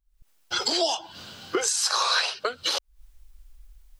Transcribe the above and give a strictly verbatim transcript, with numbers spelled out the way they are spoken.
うわすごい。